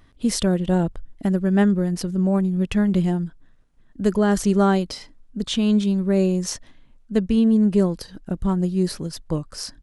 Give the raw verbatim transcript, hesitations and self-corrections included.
He started up, and the remembrance of the morning returned to him. The glassy light, the changing rays, the beaming gilt upon the useless books.